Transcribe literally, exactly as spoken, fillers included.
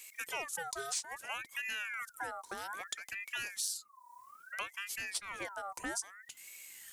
The confrontation with Anthony with Grimglaw had taken place. Both issues are now present.